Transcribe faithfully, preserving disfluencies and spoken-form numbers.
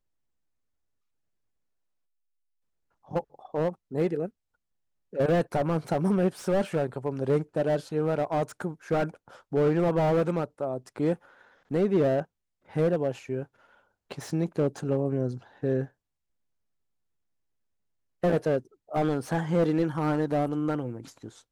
Ho, ho neydi lan? Evet, tamam tamam, hepsi var şu an kafamda. Renkler, her şey var. Atkı şu an boynuma bağladım hatta atkıyı. Neydi ya? H ile başlıyor. Kesinlikle hatırlamam lazım. H. Evet evet, anladım. Sen Harry'nin hanedanından olmak istiyorsun.